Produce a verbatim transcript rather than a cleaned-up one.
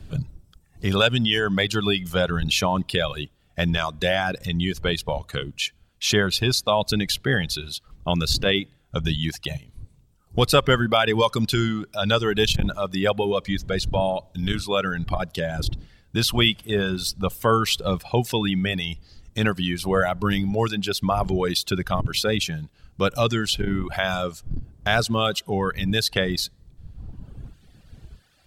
eleven-year Major League veteran Sean Kelly, and now dad and youth baseball coach, shares his thoughts and experiences on the state of the youth game. What's up, everybody? Welcome to another edition of the Elbow Up Youth Baseball newsletter and podcast. This week is the first of hopefully many interviews where I bring more than just my voice to the conversation, but others who have as much, or in this case,